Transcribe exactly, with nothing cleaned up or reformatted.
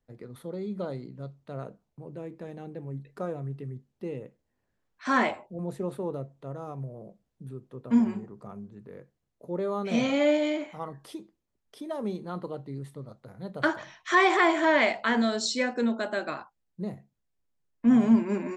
だけど、それ以外だったらもう大体何でもいっかいは見てみて、はい。面白そうだったらもうずっと多うん。分見る感じで、これはへね、え。あのき木南なんとかっていう人だったよね、確あ、か。はいはいはい。あの、主役の方が。ね、うんうあ、んうん